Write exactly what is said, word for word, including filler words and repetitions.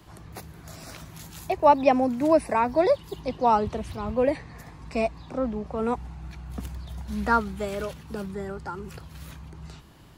E qua abbiamo due fragole e qua altre fragole che producono davvero davvero tanto.